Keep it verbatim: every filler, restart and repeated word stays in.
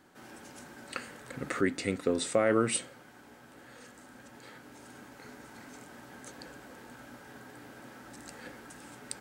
Kind of pre-kink those fibers.